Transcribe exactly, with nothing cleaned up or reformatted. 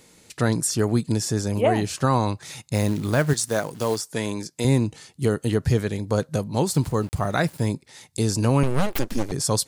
strengths, your weaknesses, and yeah. where you're strong, and leverage that those things in your your pivoting. But the most important part, I think, is knowing when to pivot. So